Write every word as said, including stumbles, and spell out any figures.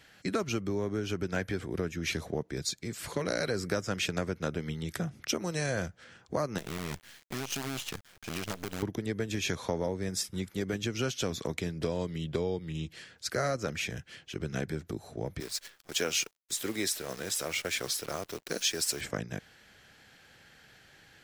I dobrze byłoby, żeby najpierw urodził się chłopiec. I w cholerę zgadzam się nawet na Dominika. Czemu nie? Ładne imię. I rzeczywiście, przecież na podwórku nie będzie się chował, więc nikt nie będzie wrzeszczał z okien Domi, Domi. Zgadzam się, żeby najpierw był chłopiec. Chociaż z drugiej strony starsza siostra to też jest coś fajnego.